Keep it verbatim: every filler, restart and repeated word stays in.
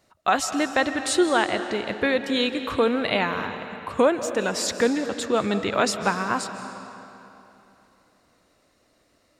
Også lidt, hvad det betyder, at, at bøger de ikke kun er kunst eller skønlitteratur, men det er også varer.